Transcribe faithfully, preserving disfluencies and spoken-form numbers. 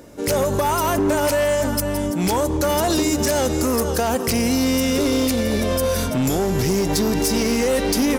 बाटरे मो काली जाकू काटी मु भिजुची एठी